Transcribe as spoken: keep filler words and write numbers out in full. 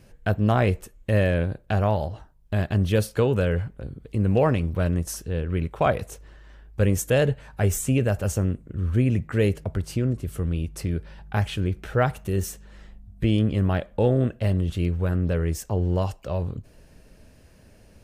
at night uh, at all, uh, and just go there in the morning when it's uh, really quiet. But instead, I see that as a really great opportunity for me to actually practice being in my own energy when there is a lot of